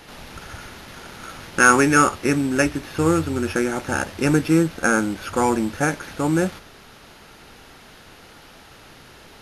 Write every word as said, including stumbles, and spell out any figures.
Now in, uh, in later tutorials I'm going to show you how to add images and scrolling text on this.